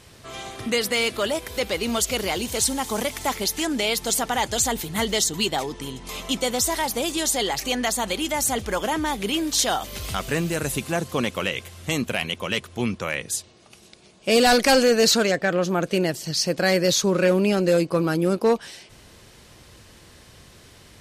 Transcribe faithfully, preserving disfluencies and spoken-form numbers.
Desde Ecolec te pedimos que realices una correcta gestión de estos aparatos al final de su vida útil y te deshagas de ellos en las tiendas adheridas al programa Green Shop. Aprende a reciclar con Ecolec. Entra en ecolec punto es. El alcalde de Soria, Carlos Martínez, se trae de su reunión de hoy con Mañueco